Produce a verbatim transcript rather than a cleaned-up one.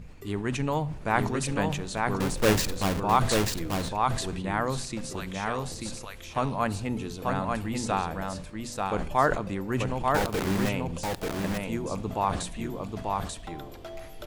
The original backless benches were replaced by box pews with narrow seats like narrow seats hung on hinges around three sides. But part of the original pulpit remains, and a few of the box pew of the box pew.